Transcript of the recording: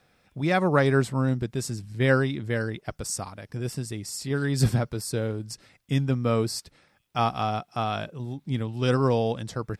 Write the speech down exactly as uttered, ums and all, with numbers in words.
We have a writer's room, but this is very, very episodic. This is a series of episodes in the most, uh, uh, uh, you know, literal interpret